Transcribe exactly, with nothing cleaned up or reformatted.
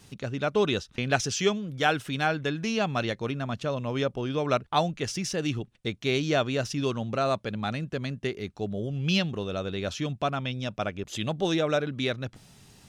dilatorias. En la sesión, ya al final del día, María Corina Machado no había podido hablar, aunque sí se dijo eh, que ella había sido nombrada permanentemente eh, como un miembro de la delegación panameña para que, si no podía hablar el viernes,